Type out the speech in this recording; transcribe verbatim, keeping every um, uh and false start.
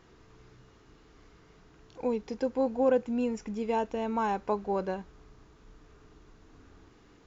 ой ты тупой город минск девятое мая погода